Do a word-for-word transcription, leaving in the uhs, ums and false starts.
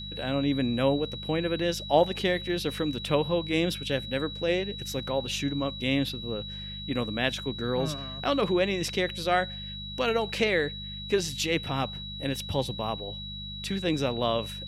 I don't even know what the point of it is. All the characters are from the Toho games, which I've never played. It's like all the shoot 'em up games with the, you know, the magical girls. Uh. I don't know who any of these characters are, but I don't care because it's J-pop and it's Puzzle Bobble. Two things I love,